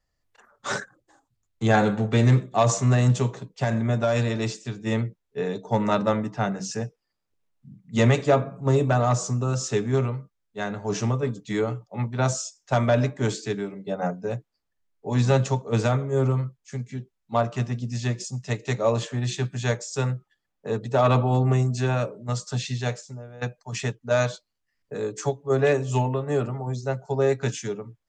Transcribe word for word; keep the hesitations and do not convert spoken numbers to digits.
Yani bu benim aslında en çok kendime dair eleştirdiğim e, konulardan bir tanesi. Yemek yapmayı ben aslında seviyorum. Yani hoşuma da gidiyor ama biraz tembellik gösteriyorum genelde. O yüzden çok özenmiyorum. Çünkü markete gideceksin, tek tek alışveriş yapacaksın. E, bir de araba olmayınca nasıl taşıyacaksın eve, poşetler. E, çok böyle zorlanıyorum. O yüzden kolaya kaçıyorum.